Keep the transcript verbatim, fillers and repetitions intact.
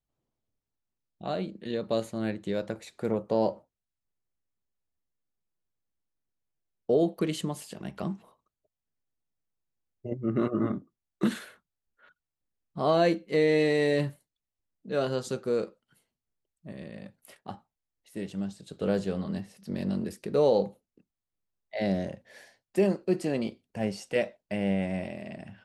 はい。じゃあ、パーソナリティ、私、黒とお送りしますじゃないか。はい。えー、では、早速、えー、あ、失礼しました。ちょっとラジオのね、説明なんですけど、えー、全宇宙に対して、え